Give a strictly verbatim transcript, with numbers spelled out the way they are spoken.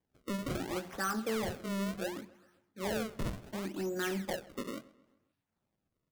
is an example of using waste in manufacturing.